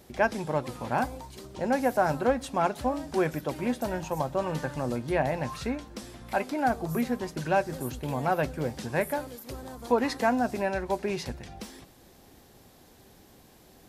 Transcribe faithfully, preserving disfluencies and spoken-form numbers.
την πρώτη φορά, ενώ για τα Android smartphone που επιτοπλίστων ενσωματώνουν τεχνολογία Εν Εφ Σι, αρκεί να ακουμπήσετε στην πλάτη τους τη μονάδα Κιου εξ δέκα χωρίς καν να την ενεργοποιήσετε.